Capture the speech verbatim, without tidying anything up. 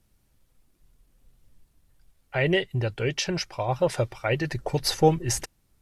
Eine in der deutschen Sprache verbreitete Kurzform ist